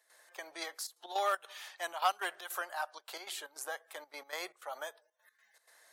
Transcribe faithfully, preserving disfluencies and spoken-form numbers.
can be explored and a hundred different applications that can be made from it.